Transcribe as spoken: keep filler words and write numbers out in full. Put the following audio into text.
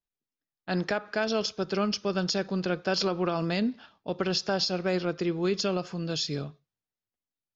En cap cas els patrons poden ser contractats laboralment o prestar serveis retribuïts a la Fundació.